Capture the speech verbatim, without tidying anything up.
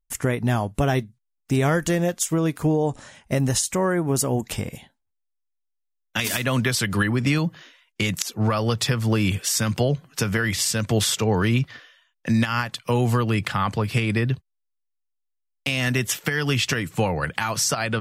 right now, but I the art in it's really cool, and the story was okay. I, I don't disagree with you. It's relatively simple. It's a very simple story, not overly complicated, and it's fairly straightforward outside of